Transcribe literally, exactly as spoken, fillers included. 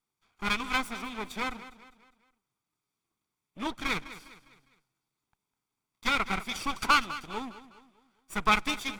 care nu vrea să ajungă în cer? Nu cred. Chiar că ar fi șocant, nu? Să particip